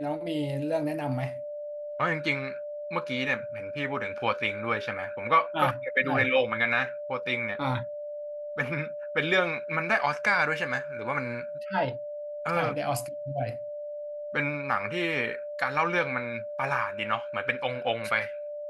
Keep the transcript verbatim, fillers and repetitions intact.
น้องมีเรื่องแนะนำไหมเพราะจริงๆเมื่อกี้เนี่ยเห็นพี่พูดถึงโพธิงด้วยใช่ไหมผมก็อ่าก็ไปดูใช่ในโรงเหมือนกันนะโพธิงเนี่ยอ่าเป็นเป็นเรื่องมันได้ออสการ์ด้วยใช่ไหมหรือว่ามันใช่เออใช่ได้ออสการ์ด้วยเป็นหนังที่การเล่าเรื่องมันประหลาดดีเนาะเหมือนเป็นองค์องค์ไป